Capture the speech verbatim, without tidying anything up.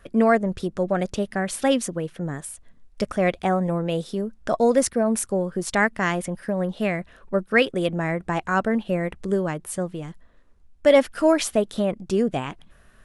Northern people want to take our slaves away from us," declared Eleanor Mayhew, the oldest girl in school whose dark eyes and curling hair were greatly admired by auburn-haired, blue-eyed Sylvia. "But of course they can't do that.